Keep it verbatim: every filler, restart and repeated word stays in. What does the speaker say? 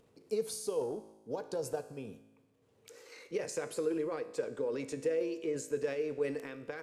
If so, what does that mean? Yes, absolutely right, uh, Golly. Today is the day when ambassadors